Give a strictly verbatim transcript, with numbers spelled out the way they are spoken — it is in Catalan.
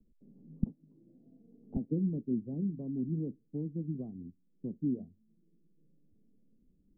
Aquell mateix any va morir l'esposa d'Ivan, Sofia.